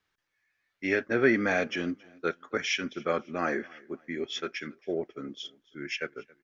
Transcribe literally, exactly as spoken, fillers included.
He had never imagined that questions about life would be of such importance to a shepherd.